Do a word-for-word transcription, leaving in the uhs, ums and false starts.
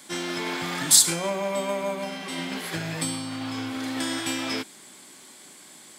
and slowly fade.